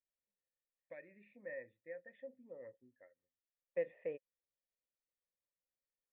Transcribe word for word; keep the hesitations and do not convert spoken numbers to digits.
Farinha de shimeji. Tem até champignon aqui em casa. Perfeito.